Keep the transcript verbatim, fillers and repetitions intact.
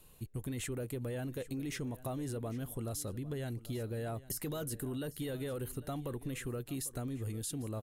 रुकन शुरा के बयान का इंग्लिश और मकामी ज़बान में खुलासा भी बयान किया गया। इसके बाद ज़िक्रुल्लाह किया गया और इख्तिताम पर रुकन शुरा की इस्लामी भाइयों से मुलाकात